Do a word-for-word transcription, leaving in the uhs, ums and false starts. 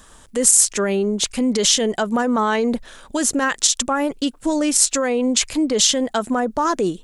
This strange condition of my mind was matched by an equally strange condition of my body.